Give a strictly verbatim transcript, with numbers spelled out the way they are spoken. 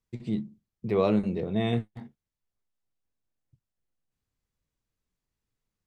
時期ではあるんだよね。